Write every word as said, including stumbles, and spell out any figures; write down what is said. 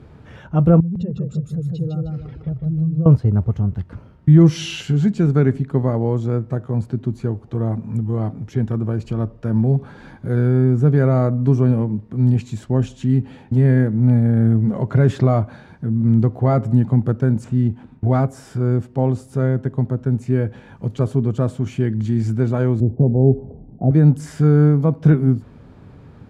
Abramowicza jako przedstawiciela partii rządzącej na początek. Już życie zweryfikowało, że ta konstytucja, która była przyjęta dwadzieścia lat temu, yy, zawiera dużo nieścisłości, nie yy, określa yy, dokładnie kompetencji władz w Polsce. Te kompetencje od czasu do czasu się gdzieś zderzają ze sobą, a więc yy, no, try-